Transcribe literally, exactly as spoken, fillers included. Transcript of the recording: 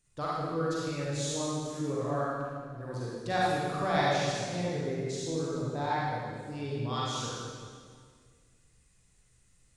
Doctor Bird's hand swung through an arc, and there was a deafening crash as the hand grenade exploded on the back of the fleeing monster.